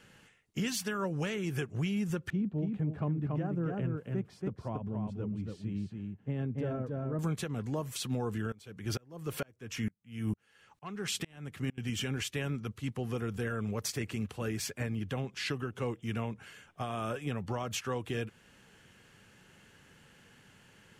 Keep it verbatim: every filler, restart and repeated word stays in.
Is there a way that we, the people, people can come, can come together, together and, and fix the problems, the problems that, we that we see? And, and uh, uh, Reverend Tim, I'd love some more of your insight, because I love the fact that you you understand the communities, you understand the people that are there and what's taking place, and you don't sugarcoat, you don't, uh, you know, broad stroke it.